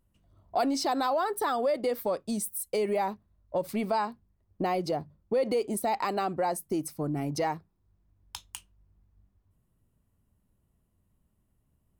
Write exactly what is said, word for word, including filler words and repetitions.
Onitsha na one town wey dey for east area of River Niger wey dey inside Anambra State for Naija.